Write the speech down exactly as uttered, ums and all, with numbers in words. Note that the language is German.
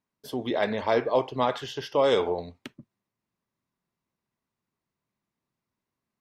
Sowie eine halbautomatische Steuerung.